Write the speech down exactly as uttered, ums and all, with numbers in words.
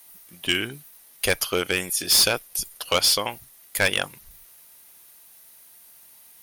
deux quatre-vingt-dix-sept trois cents Cayenne